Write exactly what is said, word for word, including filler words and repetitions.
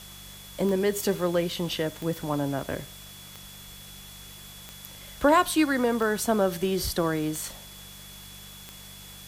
in the midst of relationship with one another. Perhaps you remember some of these stories.